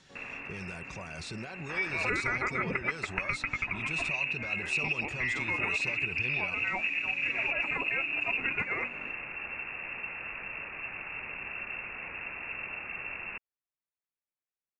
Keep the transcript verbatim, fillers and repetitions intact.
in that class. And that really is exactly what it is, Russ. You just talked about if someone comes to you for a second opinion on it.